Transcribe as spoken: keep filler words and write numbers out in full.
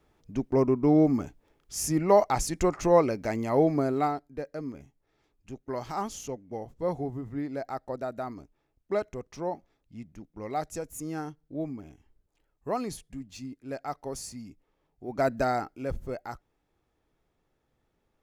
dukplɔɖoɖowo me si lɔ asitrɔtrɔ le ganyawo me la ɖe eme. Dukplɔha sɔgbɔ ƒe hoʋiʋli le akɔdada me kple tɔtrɔ yi dukplɔla tiatiawo me. Rawlings ɖu dzi le akɔ si wògada le ƒe